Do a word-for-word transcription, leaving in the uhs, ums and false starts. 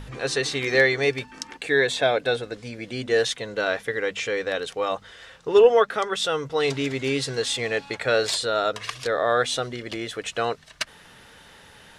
S A C D there. You may be curious how it does with a D V D disc, and uh, I figured I'd show you that as well. A little more cumbersome playing D V Ds in this unit because uh, there are some D V Ds which don't